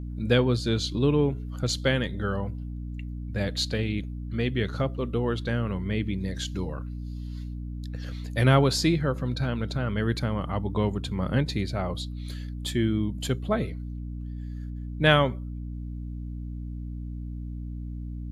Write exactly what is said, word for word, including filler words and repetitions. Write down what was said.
there was this little Hispanic girl that stayed maybe a couple of doors down or maybe next door. And I would see her from time to time, every time I would go over to my auntie's house to to play. Now,